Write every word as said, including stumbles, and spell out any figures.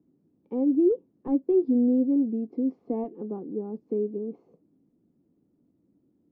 Andy, I think you needn't be too sad about your savings.